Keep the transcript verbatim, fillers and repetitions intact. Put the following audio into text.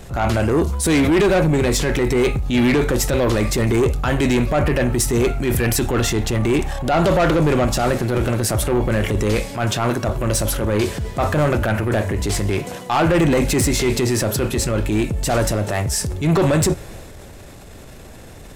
కారణాలు. సో ఈ వీడియో కనుక మీకు నచ్చినట్లయితే ఈ వీడియో ఖచ్చితంగా ఒక లైక్ చేయండి. అండ్ ఇది ఇంపార్టెంట్ అనిపిస్తే మీ ఫ్రెండ్స్ కి కూడా షేర్ చేయండి. దాంతో పాటుగా మీరు మన ఛానల్ కి ఇంతవరకు కనుక సబ్స్క్రైబ్ అయినట్లయితే మన ఛానల్ కి తప్పకుండా సబ్స్క్రైబ్ అయ్యి పక్కన ఉన్న గంట కూడా యాక్టివేట్ చేయండి. ఆల్రెడీ లైక్ చేసి షేర్ చేసి సబ్స్క్రైబ్ చేసిన వారికి చాలా చాలా థ్యాంక్స్. ఇంకో మంచి